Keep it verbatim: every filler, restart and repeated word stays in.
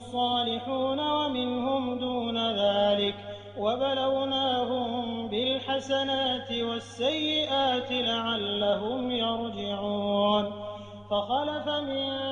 الصالحون ومنهم دون ذلك وبلوناهم بالحسنات والسيئات لعلهم يرجعون فخلف من